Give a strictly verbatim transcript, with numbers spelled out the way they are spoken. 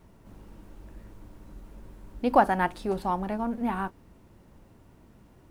นี่กว่าจะนัดคิวซ้อมกันได้ก็ยาก